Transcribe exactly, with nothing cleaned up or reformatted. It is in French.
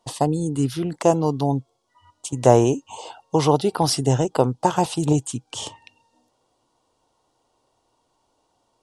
La famille des Vulcanodontidae, aujourd'hui considérée comme paraphylétique.